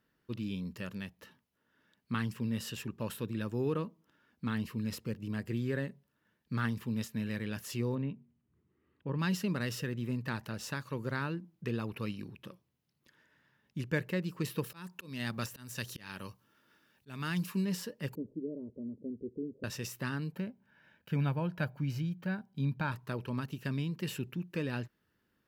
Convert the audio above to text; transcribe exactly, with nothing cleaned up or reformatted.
di internet. Mindfulness sul posto di lavoro, mindfulness per dimagrire, mindfulness nelle relazioni. Ormai sembra essere diventata il sacro graal dell'autoaiuto. Il perché di questo fatto mi è abbastanza chiaro. La mindfulness è considerata una competenza a sé stante che una volta acquisita impatta automaticamente su tutte le altre